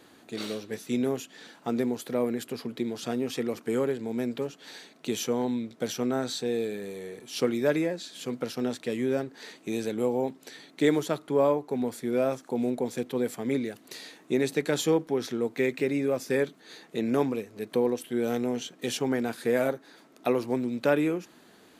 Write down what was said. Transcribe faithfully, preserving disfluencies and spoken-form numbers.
que los vecinos han demostrado en estos últimos años, en los peores momentos, que son personas eh, solidarias, son personas que ayudan y desde luego que hemos actuado como ciudad como un concepto de familia. Y en este caso, pues lo que he querido hacer en nombre de todos los ciudadanos es homenajear a los voluntarios